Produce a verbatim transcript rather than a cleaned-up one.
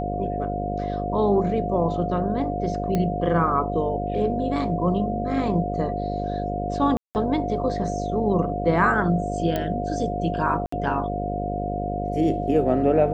Ho un riposo talmente squilibrato e mi vengono in mente sogni talmente cose assurde, ansie, non so se ti capita. Sì, io quando lavoro